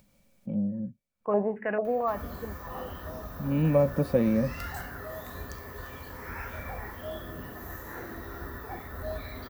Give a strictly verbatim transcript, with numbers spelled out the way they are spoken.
कोशिश करोगे वो अच्छी। हम्म बात तो सही है।